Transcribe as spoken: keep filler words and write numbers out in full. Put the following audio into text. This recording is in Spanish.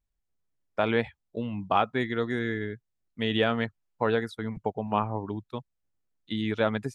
Tal vez un bate creo que me iría mejor ya que soy un poco más bruto y realmente